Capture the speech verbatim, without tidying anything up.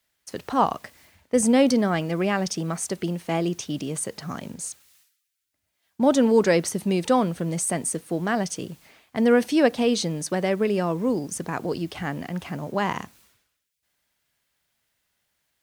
Oxford Park, there's no denying the reality must have been fairly tedious at times. Modern wardrobes have moved on from this sense of formality, and there are few occasions where there really are rules about what you can and cannot wear.